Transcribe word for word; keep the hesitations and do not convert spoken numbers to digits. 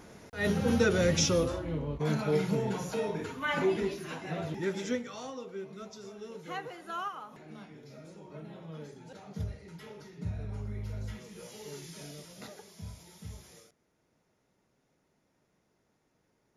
Ein Unterberg-Shot. You have to drink all of it, not just a little bit. Have it all.